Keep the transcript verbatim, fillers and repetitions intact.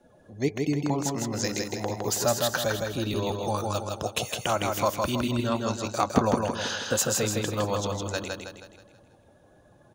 Victim Pulse mzeni kumbu subscribe ili wakuanza kupokea taarifa pindi ninapozi upload. Na sasa hivi tunawazungumza